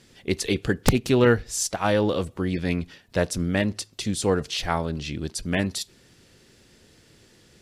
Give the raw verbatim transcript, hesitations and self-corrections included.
It's a particular style of breathing that's meant to sort of challenge you. It's meant